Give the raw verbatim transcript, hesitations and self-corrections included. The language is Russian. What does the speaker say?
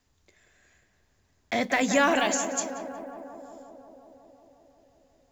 Это ярость.